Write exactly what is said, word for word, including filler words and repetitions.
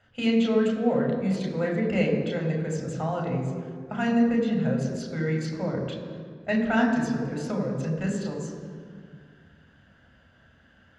He and George Ward used to go every day during the Christmas holidays behind the pigeon house at Squeerys Court and practice with their swords and pistols.